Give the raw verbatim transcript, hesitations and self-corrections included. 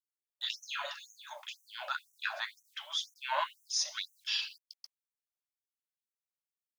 Question de comprendre avec douze points C H.